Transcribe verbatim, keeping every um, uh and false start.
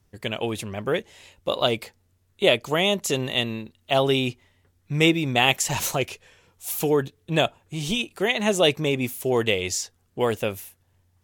you're going to always remember it. But like, yeah, Grant and, and Ellie, maybe Max have like four, no, he, Grant has like maybe four days worth of